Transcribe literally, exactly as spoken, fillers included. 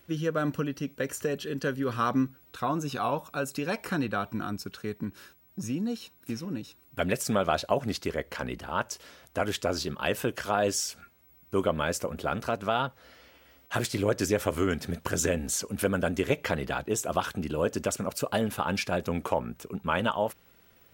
wir hier beim Politik-Backstage-Interview haben, trauen sich auch, als Direktkandidaten anzutreten. Sie nicht? Wieso nicht? Beim letzten Mal war ich auch nicht Direktkandidat. Dadurch, dass ich im Eifelkreis Bürgermeister und Landrat war, habe ich die Leute sehr verwöhnt mit Präsenz. Und wenn man dann Direktkandidat ist, erwarten die Leute, dass man auch zu allen Veranstaltungen kommt. Und meine Aufgabe